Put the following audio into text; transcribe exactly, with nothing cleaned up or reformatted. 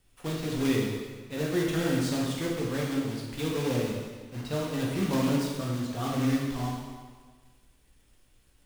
went his way. At every turn some strip of raiment was peeled away, until in a few moments from his domineering pomp